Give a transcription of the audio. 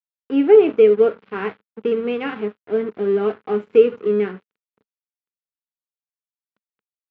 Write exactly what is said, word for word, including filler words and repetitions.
even if they worked hard, they may not have earned a lot or saved enough.